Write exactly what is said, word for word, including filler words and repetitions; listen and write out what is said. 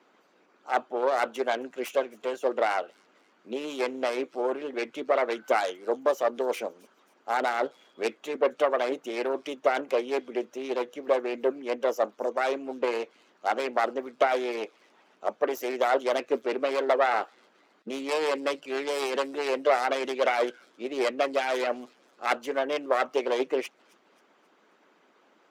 அப்போ அர்ஜுனன் கிருஷ்ணர்கிட்ட சொல்றார், நீ என்னை போரில் வெற்றி பெற வைத்தாய், ரொம்ப சந்தோஷம். ஆனால் வெற்றி பெற்றவனை தேரோட்டித்தான் கையை பிடித்து இறக்கிவிட வேண்டும் என்ற சம்பிரதாயம் உண்டே, அதை மறந்துவிட்டாயே. அப்படி செய்தால் எனக்கு பெருமை அல்லவா? நீயே என்னை கீழே இறங்கு என்று ஆணையிடுகிறாய், இது என்ன நியாயம்? அர்ஜுனனின் வார்த்தைகளை கிருஷ்ண